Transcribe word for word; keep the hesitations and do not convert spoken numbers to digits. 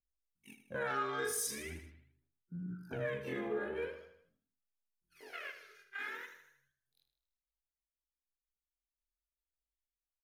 I see. Thank you, Reddit.